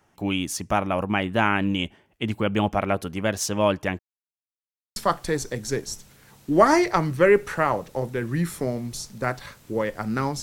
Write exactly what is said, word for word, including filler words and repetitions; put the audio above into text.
cui si parla ormai da anni e di cui abbiamo parlato diverse volte anche. Factors exist. Why I'm very proud of the reforms that were announced